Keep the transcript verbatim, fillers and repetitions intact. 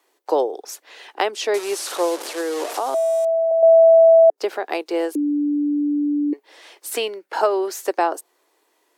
goals. I'm sure you scrolled through all different ideas, seen posts about